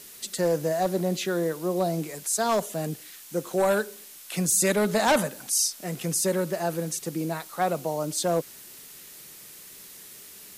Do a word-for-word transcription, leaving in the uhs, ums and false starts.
to the evidentiary ruling itself, and the court considered the evidence and considered the evidence to be not credible. And so